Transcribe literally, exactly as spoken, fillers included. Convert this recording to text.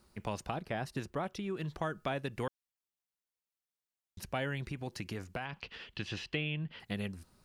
Saint Paul's Podcast is brought to you in part by the Door, inspiring people to give back, to sustain, and invest